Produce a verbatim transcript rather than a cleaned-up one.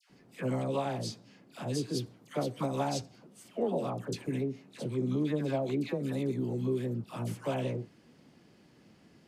in our lives. Uh, this is perhaps my last formal opportunity as we move into that weekend. Many of you will move in on Friday.